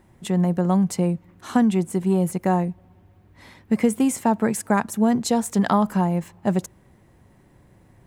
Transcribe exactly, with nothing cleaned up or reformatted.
they belonged to hundreds of years ago. Because these fabric scraps weren't just an archive of a